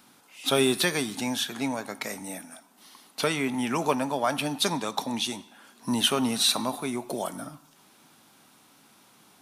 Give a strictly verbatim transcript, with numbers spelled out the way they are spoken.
所以这个已经是另外一个概念了。所以你如果能够完全证得空性，你说你什么会有果呢？